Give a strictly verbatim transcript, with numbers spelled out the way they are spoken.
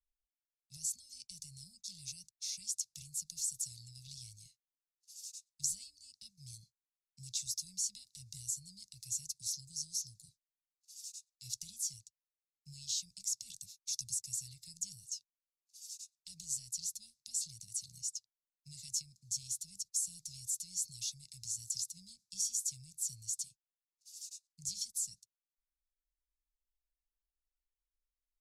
В основе этой науки лежат шесть принципов социального влияния. Взаимный обмен. Мы чувствуем себя обязанными оказать услугу за услугу. Авторитет. Мы ищем экспертов, чтобы сказали, как делать. Обязательство, последовательность. Мы хотим действовать в соответствии с нашими обязательствами и системой ценностей. Дефицит.